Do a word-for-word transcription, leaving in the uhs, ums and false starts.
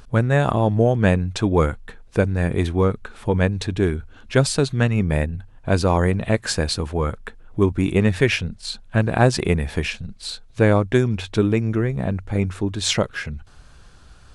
When there are more men to work than there is work for men to do, just as many men as are in excess of work will be inefficients, and as inefficients they are doomed to lingering and painful destruction.